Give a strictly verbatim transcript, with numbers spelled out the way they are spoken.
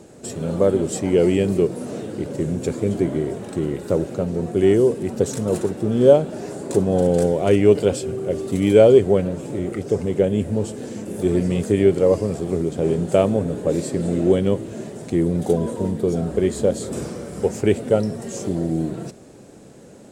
Sin embargo, sigue habiendo este, mucha gente que, que está buscando empleo. Esta es una oportunidad, como hay otras actividades, bueno, eh, estos mecanismos desde el Ministerio de Trabajo nosotros los alentamos, nos parece muy bueno que un conjunto de empresas ofrezcan su